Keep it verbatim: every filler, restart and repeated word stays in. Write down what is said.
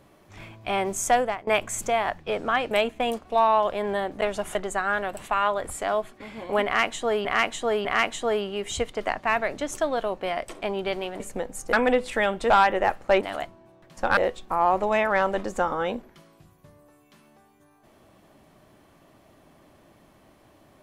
And so that next step, it might may think flaw in the there's a design or the file itself, mm-hmm. when actually actually actually you've shifted that fabric just a little bit and you didn't even. I'm going to trim just side of that plate. Know it. So I stitch all the way around the design.